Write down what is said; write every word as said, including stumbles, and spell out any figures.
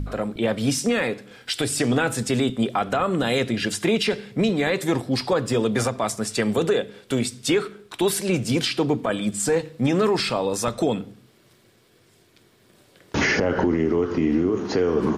и объясняет, что семнадцатилетний Адам на этой же встрече меняет верхушку отдела безопасности эм вэ дэ, то есть тех, кто следит, чтобы полиция не нарушала закон.